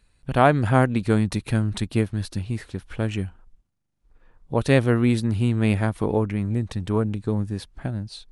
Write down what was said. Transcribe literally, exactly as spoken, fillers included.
But I'm hardly going to come to give Mister Heathcliff pleasure. Whatever reason he may have for ordering Linton to undergo this penance,